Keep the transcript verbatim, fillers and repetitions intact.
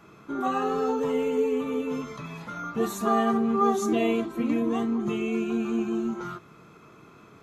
Valley, this land was made for you and me.